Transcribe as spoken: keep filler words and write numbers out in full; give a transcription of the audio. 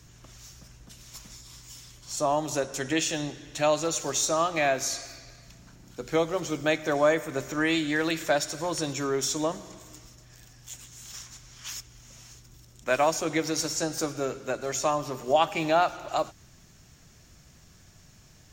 Psalms that tradition tells us were sung as the pilgrims would make their way for the three yearly festivals in Jerusalem. That also gives us a sense of the that they're psalms of walking up, up